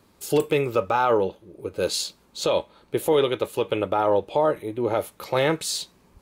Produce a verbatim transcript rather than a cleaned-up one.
flipping the barrel with this. So before we look at the flipping the barrel part, you do have clamps